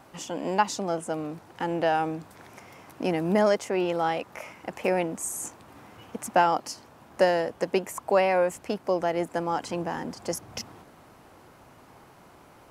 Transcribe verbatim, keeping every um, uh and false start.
Nationalism and um, you know, military-like appearance. It's about the the big square of people that is the marching band, just